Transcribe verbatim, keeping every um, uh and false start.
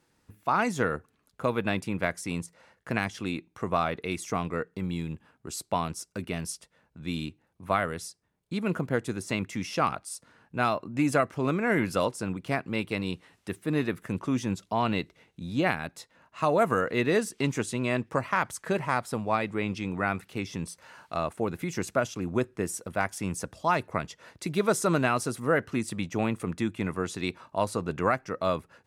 Pfizer COVID nineteen vaccines can actually provide a stronger immune response against the virus, even compared to the same two shots. Now, these are preliminary results, and we can't make any definitive conclusions on it yet. However, it is interesting and perhaps could have some wide-ranging ramifications uh, for the future, especially with this vaccine supply crunch. To give us some analysis, we're very pleased to be joined from Duke University, also the director of